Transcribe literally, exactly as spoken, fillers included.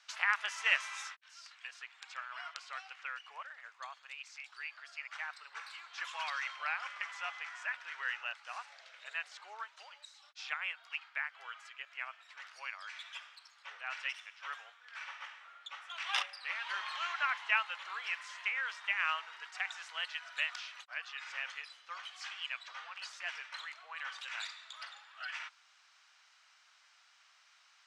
Half assists. Missing the turnaround to start the third quarter. Eric Rothman, A C Green, Christina Kaplan with you. Jabari Brown picks up exactly where he left off, and that's scoring points. Giant leap backwards to get beyond the three-point arc without taking a dribble. Vander Blue knocks down the three and stares down the Texas Legends bench. Legends have hit thirteen of twenty-seven three-pointers tonight.